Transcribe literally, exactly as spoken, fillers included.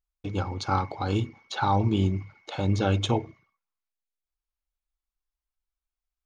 油炸鬼炒麵艇仔粥